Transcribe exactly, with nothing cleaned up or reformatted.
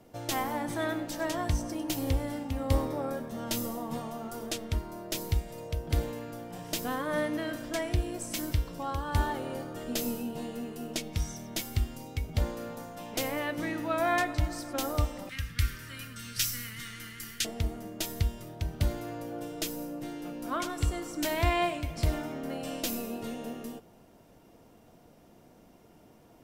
As I'm trusting in your word, my Lord, I find a place of quiet peace. Every word you spoke, everything you said, are promises made to me.